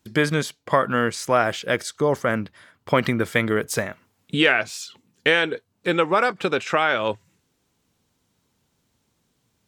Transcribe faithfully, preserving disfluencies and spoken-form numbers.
business partner slash ex-girlfriend pointing the finger at Sam. Yes. And in the run-up to the trial,